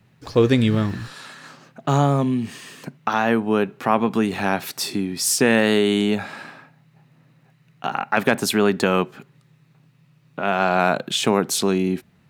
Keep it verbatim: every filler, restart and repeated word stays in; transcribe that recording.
Clothing you own. Um, I would probably have to say uh, I've got this really dope uh, short sleeve